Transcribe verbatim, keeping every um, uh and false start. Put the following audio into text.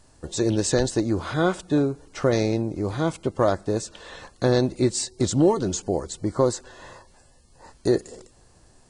in the sense that you have to train, you have to practice, and it's, it's more than sports, because it,